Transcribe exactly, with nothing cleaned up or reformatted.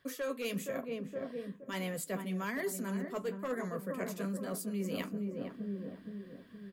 Show Game Show. Game Show. My name is Stephanie Myers, and I'm the public programmer for Touchstone's Nelson Museum.